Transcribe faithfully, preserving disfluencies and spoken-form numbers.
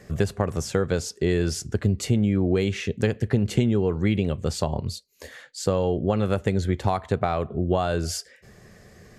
This part of the service is the continuation, the, the continual reading of the Psalms. So one of the things we talked about was